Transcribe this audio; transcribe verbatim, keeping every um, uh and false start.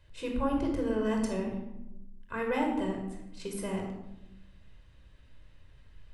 She pointed to the letter. "I read that," she said.